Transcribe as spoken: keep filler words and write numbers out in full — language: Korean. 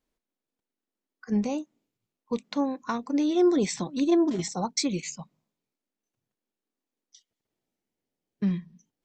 근데 보통, 아, 근데 일 인분 있어. 일 인분 있어. 확실히 있어. 응.